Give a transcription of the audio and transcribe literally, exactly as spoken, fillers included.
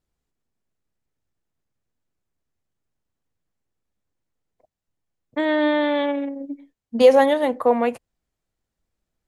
Mm, diez años en coma y...